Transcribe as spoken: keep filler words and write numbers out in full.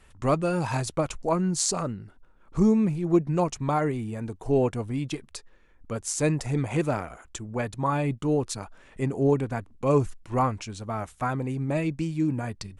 brother has but one son, whom he would not marry in the court of Egypt, but sent him hither to wed my daughter, in order that both branches of our family may be united.